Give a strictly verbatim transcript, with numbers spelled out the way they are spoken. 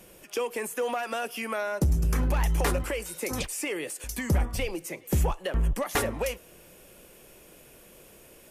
Joking still might murk you, man. Bipolar, crazy thing, serious. Do-rag, Jamie ting. Fuck them, brush them, wave.